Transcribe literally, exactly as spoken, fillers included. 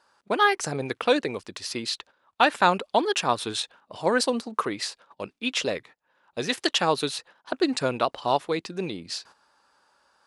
When I examined the clothing of the deceased, I found on the trousers a horizontal crease on each leg, as if the trousers had been turned up halfway to the knees.